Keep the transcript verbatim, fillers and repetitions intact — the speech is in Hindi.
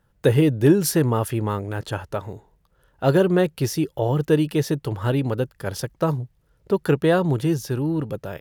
तहे दिल से माफ़ी माँगना चाहता हूँ। अगर मैं किसी और तरीके से तुम्हारी मदद कर सकता हूँ तो कृपया मुझे ज़रूर बताएँ।